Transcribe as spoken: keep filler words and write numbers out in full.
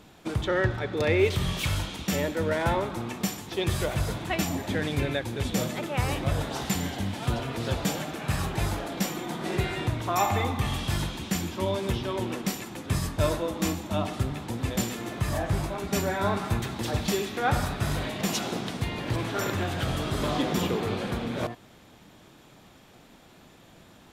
The turn, I blade, hand around, chin strap. You're turning the neck this way. Okay. Popping, controlling the shoulders. Elbow loop up. Okay. As he comes around, I chin strap. Don't turn it down. Keep the shoulder.